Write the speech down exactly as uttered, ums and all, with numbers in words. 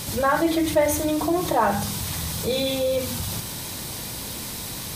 nada que eu tivesse me encontrado. E